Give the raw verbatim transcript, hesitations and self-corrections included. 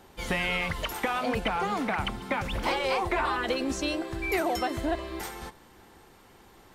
C 杠杠杠杠 A 大零星，因为我本身。